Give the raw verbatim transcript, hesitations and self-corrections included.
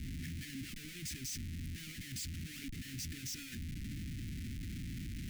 and Oasis L S quite as desert.